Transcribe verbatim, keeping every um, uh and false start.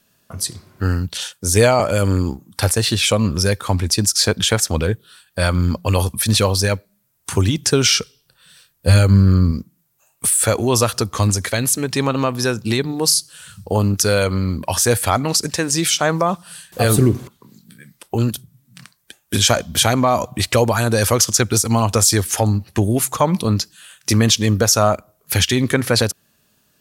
anziehen. Sehr, ähm, tatsächlich schon sehr kompliziertes Geschäftsmodell ähm, und auch, finde ich auch sehr politisch ähm, verursachte Konsequenzen, mit denen man immer wieder leben muss und ähm, auch sehr verhandlungsintensiv scheinbar. Absolut. Ähm, und scheinbar, ich glaube, einer der Erfolgsrezepte ist immer noch, dass ihr vom Beruf kommt und die Menschen eben besser verstehen können, vielleicht als